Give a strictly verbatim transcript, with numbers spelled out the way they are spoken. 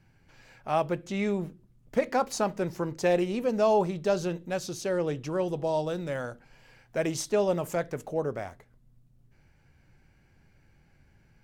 Uh, but do you pick up something from Teddy, even though he doesn't necessarily drill the ball in there, that he's still an effective quarterback?